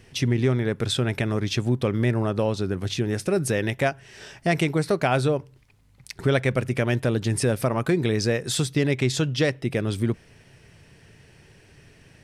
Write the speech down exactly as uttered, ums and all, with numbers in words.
dieci milioni le persone che hanno ricevuto almeno una dose del vaccino di AstraZeneca, e anche in questo caso quella che è praticamente l'agenzia del farmaco inglese sostiene che i soggetti che hanno sviluppato